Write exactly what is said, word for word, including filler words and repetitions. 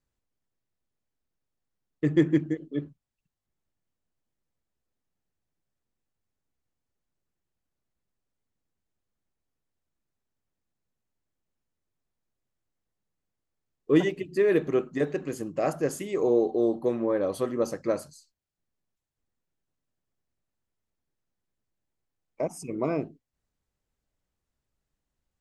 Oye, qué chévere, pero ¿ya te presentaste así o, o cómo era? ¿O solo ibas a clases? Ah, sí, man.